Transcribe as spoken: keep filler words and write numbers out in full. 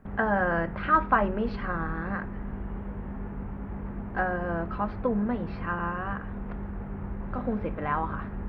เอ่อถ้าไฟไม่ช้าเอ่อคอสตูมไม่ช้าก็คงเสร็จไปแล้วอะค่ะ